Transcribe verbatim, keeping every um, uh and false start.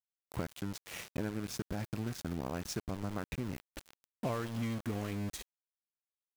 questions, and I'm going to sit back and listen while I sip on my martini. Are you going to